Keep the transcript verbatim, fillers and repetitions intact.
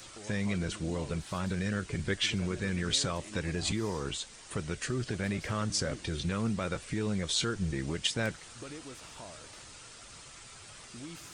thing in this world and find an inner conviction within yourself that it is yours, for the truth of any concept is known by the feeling of certainty which that